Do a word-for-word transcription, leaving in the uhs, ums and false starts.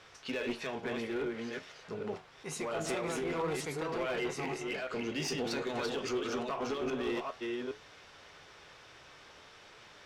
qu'il avait fait en plein milieu. Donc bon. Et c'est voilà, comme ça que le spectateur. Voilà, et, c'est, et, et comme je dis, c'est pour ça que je, je, je pars jaune et.